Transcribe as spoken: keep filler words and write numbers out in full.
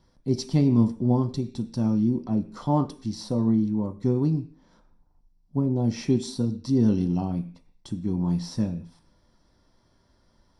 It came of wanting to tell you I can't be sorry you are going, when I should so dearly like to go myself.